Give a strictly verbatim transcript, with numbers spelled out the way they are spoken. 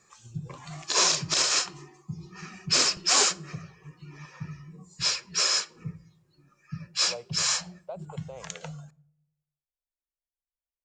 Like, that's the thing.